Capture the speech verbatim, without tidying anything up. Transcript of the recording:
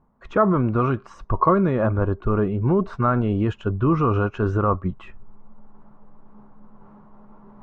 Chciałbym dożyć spokojnej emerytury i móc na niej jeszcze dużo rzeczy zrobić.